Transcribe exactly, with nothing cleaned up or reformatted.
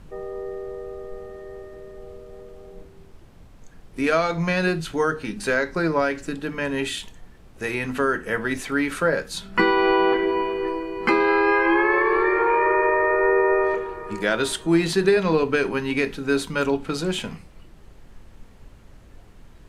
The augmenteds work exactly like the diminished. They invert every three frets. You got to squeeze it in a little bit when you get to this middle position.